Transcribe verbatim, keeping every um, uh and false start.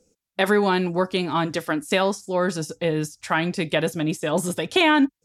everyone working on different sales floors is, is trying to get as many sales as they can.